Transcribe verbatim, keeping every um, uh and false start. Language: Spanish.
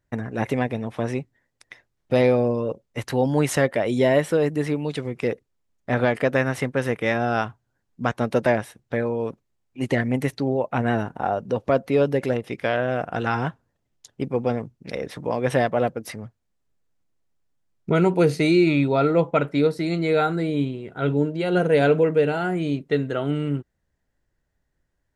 Bueno, lástima que no fue así, pero estuvo muy cerca y ya eso es decir mucho porque el Real Cartagena siempre se queda bastante atrás, pero literalmente estuvo a nada, a dos partidos de clasificar a, a la A y pues bueno, eh, supongo que será para la próxima. Bueno, pues sí, igual los partidos siguen llegando y algún día la Real volverá y tendrá un